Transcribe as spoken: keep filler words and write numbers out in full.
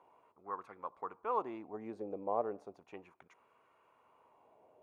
where we're talking about portability, we're using the modern sense of change of control.